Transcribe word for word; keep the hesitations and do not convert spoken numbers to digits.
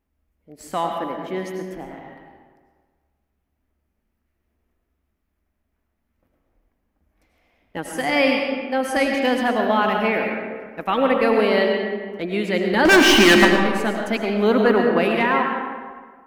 and soften it just a tad. Now say, now sage does have a lot of hair. If I want to go in and use another shim, I'm going to do something, take a little bit of weight out.